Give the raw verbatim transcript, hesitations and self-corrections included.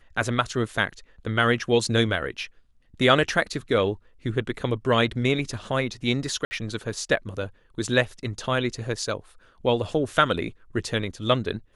As a matter of fact, the marriage was no marriage. The unattractive girl, who had become a bride merely to hide the indiscretions of her stepmother, was left entirely to herself, while the whole family, returning to London,